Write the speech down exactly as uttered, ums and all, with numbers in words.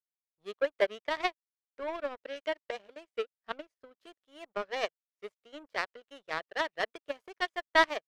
ये कोई तरीका है? टूर ऑपरेटर पहले से हमें सूचित किए बगैर सिस्टीन चैपल की यात्रा रद्द कैसे कर सकता है?